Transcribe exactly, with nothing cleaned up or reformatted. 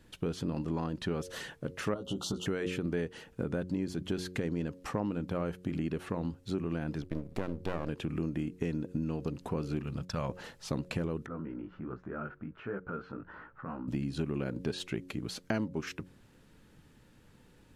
person on the line to us. A tragic situation there. Uh, that news that just came in. A prominent I F P leader from Zululand has been gunned down at Ulundi in northern KwaZulu-Natal. Samkelo Dlamini, he was the I F P chairperson from the Zululand district. He was ambushed